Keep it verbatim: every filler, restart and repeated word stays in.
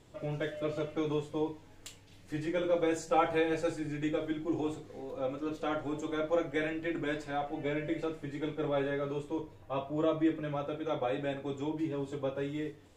Contact कर सकते हो दोस्तों। फिजिकल का बैच स्टार्ट है, एसएससीजीडी का बिल्कुल हो मतलब स्टार्ट हो चुका है, पूरा गारंटेड बैच है, आपको गारंटी के साथ फिजिकल करवाया जाएगा दोस्तों। आप पूरा भी अपने माता पिता भाई बहन को जो भी है उसे बताइए